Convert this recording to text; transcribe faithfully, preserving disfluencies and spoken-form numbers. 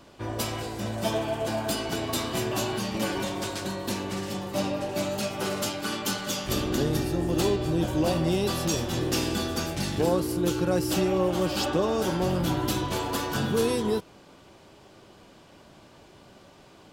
Планете после красивого шторма вынес